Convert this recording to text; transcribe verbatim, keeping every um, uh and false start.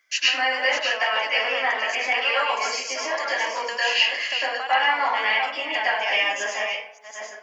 mõjudes võtavad teadlased isegi loomsüstiseaduse, чтобы paranormaalne kinnitab teadlased.